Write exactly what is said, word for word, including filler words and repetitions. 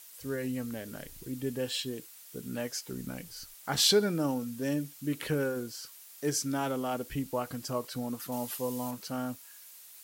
three a.m. that night. We did that shit the next three nights. I should have known then, because it's not a lot of people I can talk to on the phone for a long time.